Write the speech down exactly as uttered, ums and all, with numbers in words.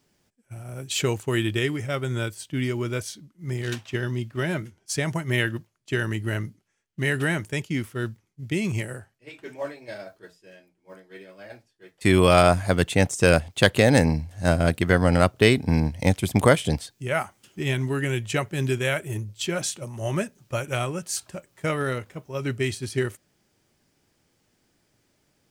uh, show for you today. We have in the studio with us Mayor Jeremy Grimm, Sandpoint Mayor Jeremy Grimm. Mayor Grimm, thank you for being here. Hey, good morning, uh, Chris, and good morning, Radio Land. It's great to uh, have a chance to check in and uh, give everyone an update and answer some questions. Yeah, and we're going to jump into that in just a moment, but uh, let's t- cover a couple other bases here.